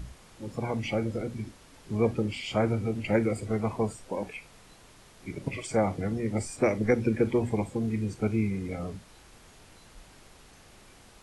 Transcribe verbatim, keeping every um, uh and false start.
بصراحة مش عايز أتقدم. بالظبط، مش عايز مش عايز أسافر ده خالص في قطر اتناشر ساعة، فاهمني؟ بس لا بجد بجد أقصر أسوان دي بالنسبة لي